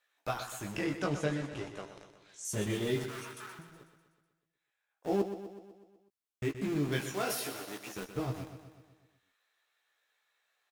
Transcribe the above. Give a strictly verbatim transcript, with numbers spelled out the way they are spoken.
Parce Gaëtan, salut Gaëtan. Salut les. On est une nouvelle fois sur un épisode d'Ordre.